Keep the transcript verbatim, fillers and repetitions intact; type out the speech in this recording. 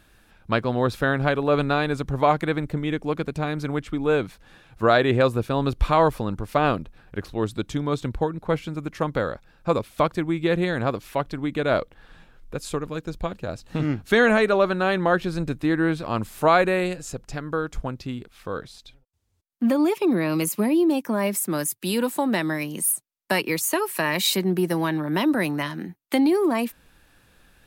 Michael Moore's Fahrenheit eleven nine is a provocative and comedic look at the times in which we live. Variety hails the film as powerful and profound. It explores the two most important questions of the Trump era. How the fuck did we get here, and how the fuck did we get out? That's sort of like this podcast. Hmm. Fahrenheit eleven nine marches into theaters on Friday, September twenty-first. The living room is where you make life's most beautiful memories. But your sofa shouldn't be the one remembering them. The new Life...